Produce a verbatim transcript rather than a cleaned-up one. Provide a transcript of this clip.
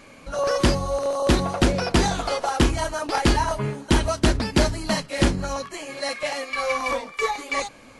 Todavía no han bailado, algo te pidió, dile que no, dile que no.